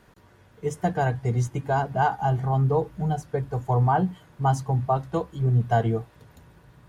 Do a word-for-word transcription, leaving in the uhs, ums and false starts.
Esta característica da al rondo un aspecto formal, más compacto y unitario.